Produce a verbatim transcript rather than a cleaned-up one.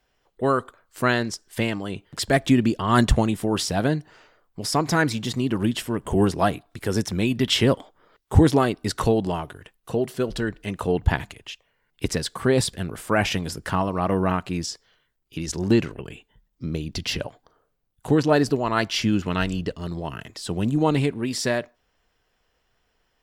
Work, friends, family expect you to be on twenty-four seven. Well, sometimes you just need to reach for a Coors Light because it's made to chill. Coors Light is cold lagered, cold filtered, and cold packaged. It's as crisp and refreshing as the Colorado Rockies. It is literally made to chill. Coors Light is the one I choose when I need to unwind. So when you want to hit reset,